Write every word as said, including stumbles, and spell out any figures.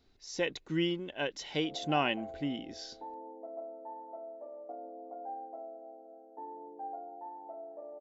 Set green at H nine, please.